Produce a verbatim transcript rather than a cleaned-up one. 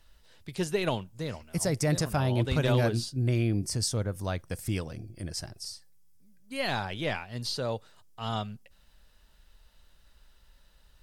Because they don't, they don't know. It's identifying and putting a is, name to sort of like the feeling, in a sense. Yeah, yeah. And so, um,